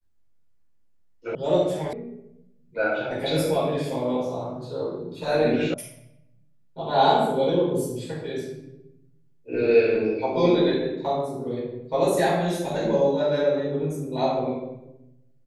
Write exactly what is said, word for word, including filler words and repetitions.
غلط، مش حاجة. لا مش ده احمد كان اسمه شوقي. امير الشعراء، صح؟ مش مش امير عارف. الشرف. انا عارفه غالبا بس مش فاكر اسمه. أه حافظ قول لي ابراهيم. حافظ ابراهيم. خلاص يا عم قشطه، حلوه والله اللعبه دي، بننزل نلعبها بقى.